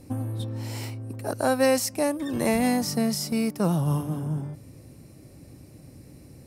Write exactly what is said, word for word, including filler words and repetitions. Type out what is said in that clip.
y cada vez que necesito